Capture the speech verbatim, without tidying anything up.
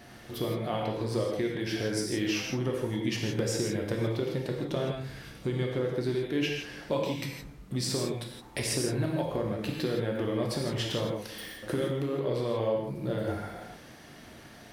Ott álltok hozzá a kérdéshez, és újra fogjuk ismét beszélni a tegnap történtek után, hogy mi a következő lépés. Akik viszont egyszerűen nem akarnak kitörni ebből a nacionalista körből, az a